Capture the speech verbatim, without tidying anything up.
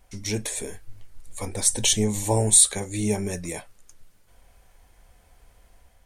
brzytwy, fantastycznie wąska via media.